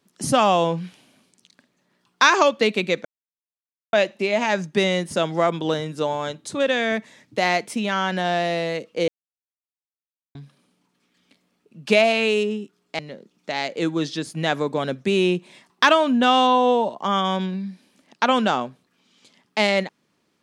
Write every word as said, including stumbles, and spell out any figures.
So I hope they could get back. But there have been some rumblings on Twitter that Tiana is gay and that it was just never going to be. I don't know. Um, I don't know. And